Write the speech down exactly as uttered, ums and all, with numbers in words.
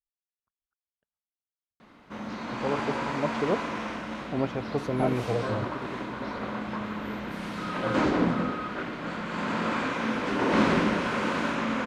يعتبر خسر الماتش ده ومش هيتخصم منه خلاص يعني.